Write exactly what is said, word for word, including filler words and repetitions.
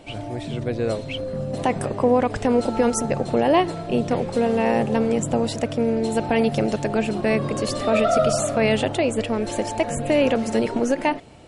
Myślę, że będzie dobrze. Tak, około rok temu kupiłam sobie ukulele i to ukulele dla mnie stało się takim zapalnikiem do tego, żeby gdzieś tworzyć jakieś swoje rzeczy i zaczęłam pisać teksty i robić do nich muzykę.